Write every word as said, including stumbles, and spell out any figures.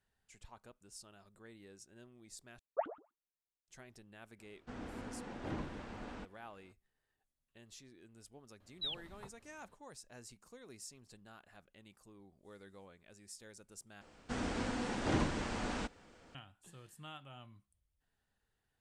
to talk up this son how great he is, and then when we smash trying to navigate with this woman, the rally, and she and this woman's like, do you know where you're going? He's like, yeah, of course, as he clearly seems to not have any clue where they're going as he stares at this map. Yeah, so it's not um